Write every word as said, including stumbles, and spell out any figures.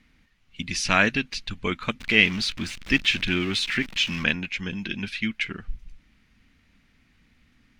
He decided to boycott games with digital restriction management in the future.